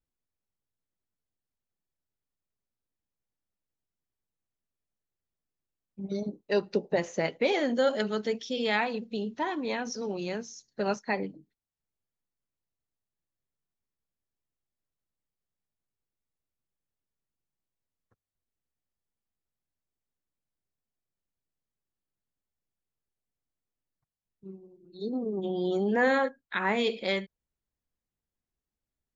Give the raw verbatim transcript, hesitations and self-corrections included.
Hum, Eu tô percebendo, eu vou ter que ir aí pintar minhas unhas pelas carinhas. Menina, ai, é,